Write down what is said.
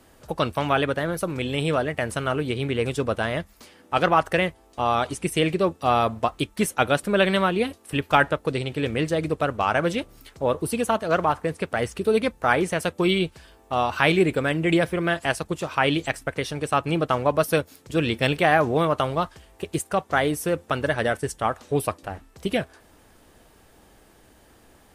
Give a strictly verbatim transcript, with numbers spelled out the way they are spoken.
को कंफर्म वाले बताए हैं, सब मिलने ही वाले हैं, टेंशन ना लो, यही मिलेंगे जो बताए हैं। अगर बात करें आ, इसकी सेल की तो इक्कीस अगस्त में लगने वाली है, फ्लिपकार्ट पे आपको देखने के लिए मिल जाएगी दोपहर बारह बजे। और उसी के साथ अगर बात करें इसके प्राइस की तो देखिए प्राइस ऐसा कोई हाईली रिकमेंडेड या फिर मैं ऐसा कुछ हाईली एक्सपेक्टेशन के साथ नहीं बताऊंगा, बस जो निकल के आया वो मैं बताऊंगा कि इसका प्राइस पंद्रह हजार से स्टार्ट हो सकता है, ठीक है।